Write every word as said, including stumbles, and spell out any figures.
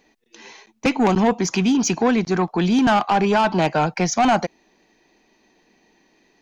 Tegu on hoopiski Viimsi koolitüdruku Liina Ariadnega, kes vanade